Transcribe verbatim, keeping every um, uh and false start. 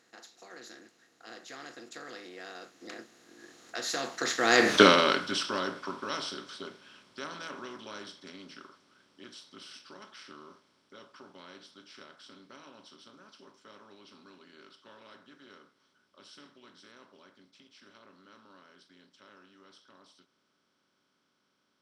That's partisan. Uh, Jonathan Turley, uh, you know, a self-prescribed... Uh, described progressive, said, down that road lies danger. It's the structure that provides the checks and balances, and that's what federalism really is. Carla, I'll give you a, a simple example. I can teach you how to memorize the entire U S Constitution.